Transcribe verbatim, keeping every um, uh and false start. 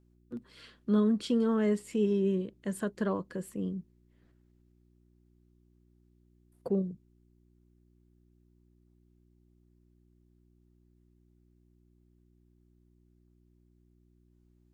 não tinham esse, essa troca, assim, com...